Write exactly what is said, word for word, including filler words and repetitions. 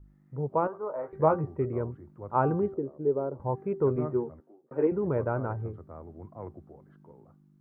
भोपाल जो ऐशबाग स्टेडियम आलमी सिलसिलेवार हॉकी टोली जो घरेलू मैदान आहे।